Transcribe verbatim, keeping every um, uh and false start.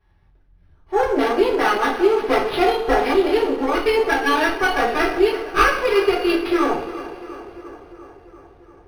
હું નવી નાણાકીય શૈક્ષણિક પહેલની મોટી સકારાત્મક અસરથી આશ્ચર્યચકિત છું.